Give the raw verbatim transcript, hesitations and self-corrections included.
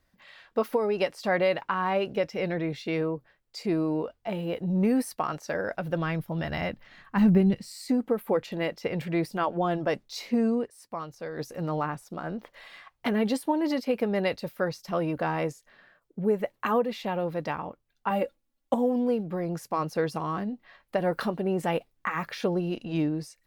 Before we get started, I get to introduce you to a new sponsor of the Mindful Minute. I have been super fortunate to introduce not one, but two sponsors in the last month. And I just wanted to take a minute to first tell you guys, without a shadow of a doubt, I only bring sponsors on that are companies I actually use